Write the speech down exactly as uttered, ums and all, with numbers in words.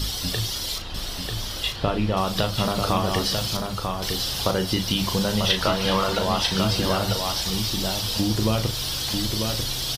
शिकारी रात का खाना खा देता खाना खा दे पर जे दी कोना ने शिकारियां वाला लवास नहीं सिला लवास नहीं सिला बूट बाट बूट बाट